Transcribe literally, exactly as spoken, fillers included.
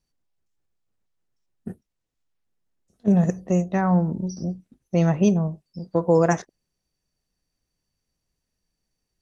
Bueno, este era un, me imagino, un poco gráfico.